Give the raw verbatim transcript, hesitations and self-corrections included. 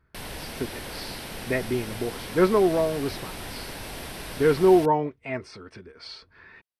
to this, that being abortion. There's no wrong response. There's no wrong answer to this.